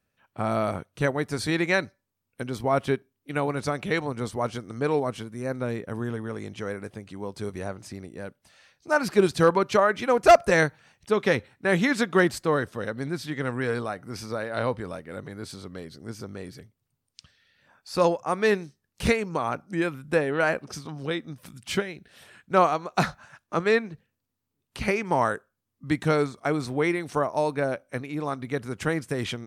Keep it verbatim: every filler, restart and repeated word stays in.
Uh, can't wait to see it again and just watch it, you know, when it's on cable and just watch it in the middle, watch it at the end. I, I really, really enjoyed it. I think you will too if you haven't seen it yet. It's not as good as Turbocharged. You know, it's up there. It's okay. Now, here's a great story for you. I mean, this you're going to really like. This is, I, I hope you like it. I mean, this is amazing. This is amazing. So I'm in Kmart the other day, right? Because I'm waiting for the train. No, I'm I'm in Kmart because I was waiting for Olga and Elon to get to the train station